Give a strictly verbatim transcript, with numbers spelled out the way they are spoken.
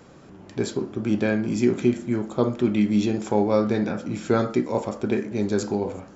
there's work to be done is it okay if you come to division for a while then af~ if you want take off after that you can just go off ah